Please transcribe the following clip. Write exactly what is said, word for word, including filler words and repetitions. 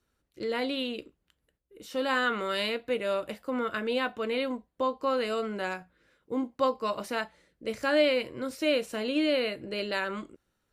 Lali, yo la amo, ¿eh? Pero es como, amiga, poner un poco de onda. Un poco, o sea, deja de, no sé, salí de, de la